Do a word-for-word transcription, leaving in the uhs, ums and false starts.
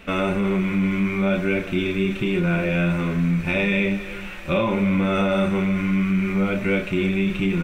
Ahum Vajrakili Kilayahum Hey Om Ahum Vajrakili Kilayahum